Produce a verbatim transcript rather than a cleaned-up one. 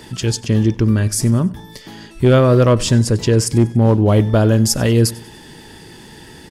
just change it to maximum. You have other options such as sleep mode, white balance, I S